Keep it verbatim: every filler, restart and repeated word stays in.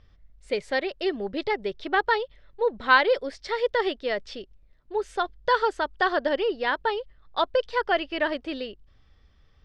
ଶେଷରେ ଏ ମୁଭିଟା ଦେଖିବା ପାଇଁ ମୁଁ ଭାରି ଉତ୍ସାହିତ ହେଇକି ଅଛି! ମୁଁ ସପ୍ତାହ ସପ୍ତାହ ଧରି ୟା ପାଇଁ ଅପେକ୍ଷା କରିକି ରହିଥିଲି ।